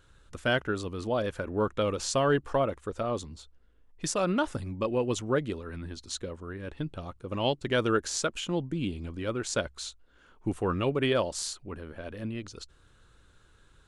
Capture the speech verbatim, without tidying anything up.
The factors of his life had worked out a sorry product for thousands. He saw nothing but what was regular in his discovery at Hintock of an altogether exceptional being of the other sex, who for nobody else would have had any existence.